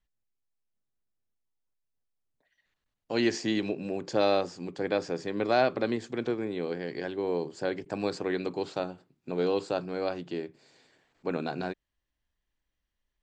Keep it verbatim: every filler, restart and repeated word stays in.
Oye, sí, mu- muchas, muchas gracias. Sí, en verdad, para mí es súper entretenido. Es, es algo, saber que estamos desarrollando cosas novedosas, nuevas y que, bueno, na- nadie